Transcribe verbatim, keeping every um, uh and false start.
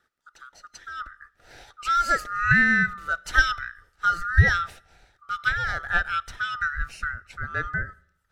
Jesus, the timer has left. Again at a timer of sorts, remember?